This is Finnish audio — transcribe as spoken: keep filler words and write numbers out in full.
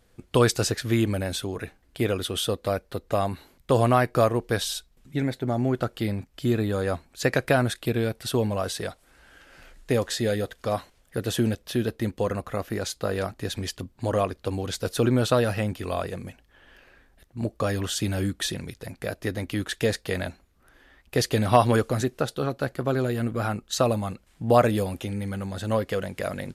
toistaiseksi viimeinen suuri kirjallisuussota. Että tota, tohon aikaan rupesi ilmestymään muitakin kirjoja, sekä käännöskirjoja että suomalaisia teoksia, jotka, joita syytettiin pornografiasta ja ties mistä moraalittomuudesta. Että se oli myös ajan henki laajemmin. Et mukaan ei ollut siinä yksin mitenkään. Tietenkin yksi keskeinen, keskeinen hahmo, joka on sitten taas toisaalta ehkä välillä jäänyt vähän salaman varjoonkin nimenomaan sen oikeudenkäynnin